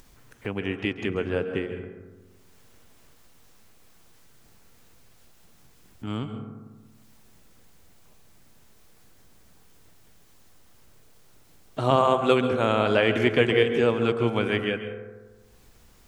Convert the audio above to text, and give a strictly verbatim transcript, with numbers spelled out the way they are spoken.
Humidity इतनी बढ़ जाती है। हम्म हाँ हम लोग हाँ लाइट भी कट गई थी, हम लोग खूब मजे किए थे।